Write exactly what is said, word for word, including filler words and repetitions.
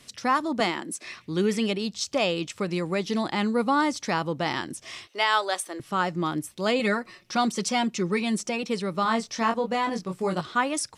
travel bans, losing at each stage for the original and revised travel bans. Now, less than five months later, Trump's attempt to reinstate his revised travel ban is before the highest